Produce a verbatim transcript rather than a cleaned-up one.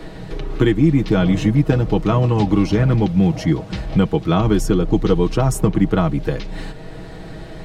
Preverite, ali živite na poplavno ogroženem območju. Na poplave se lahko pravočasno pripravite.